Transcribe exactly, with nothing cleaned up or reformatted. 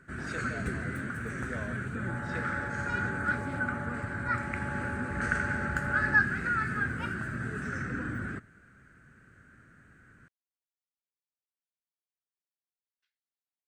现在呢，比较现代。